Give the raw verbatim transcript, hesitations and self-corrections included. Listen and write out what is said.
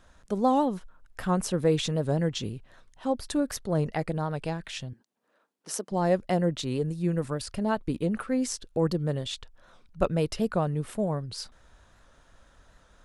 The law of conservation of energy helps to explain economic action. The supply of energy in the universe cannot be increased or diminished, but may take on new forms.